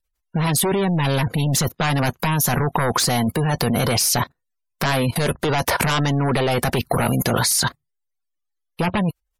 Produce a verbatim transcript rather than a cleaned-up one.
Vähän syrjemmällä ihmiset painavat päänsä rukoukseen pyhätön edessä tai hörppivät raamennuudeleita pikkuravintolassa. Japani